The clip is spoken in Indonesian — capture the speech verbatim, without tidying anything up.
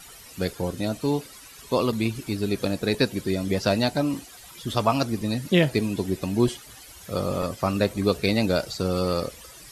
backcourtnya tuh kok lebih easily penetrated gitu, yang biasanya kan susah banget gitu nih yeah. tim untuk ditembus. uh, Van Dijk juga kayaknya nggak se